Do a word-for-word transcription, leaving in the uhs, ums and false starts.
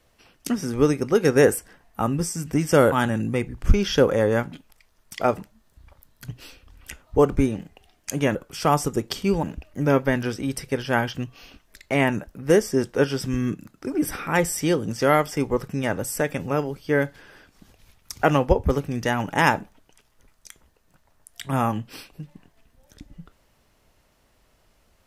This is really good. Look at this. Um, this is these are fine in maybe pre-show area of what would be again shots of the queue, the Avengers e-ticket attraction, and this is there's just look at these high ceilings. Here, obviously, we're looking at a second level here. I don't know what we're looking down at. Um.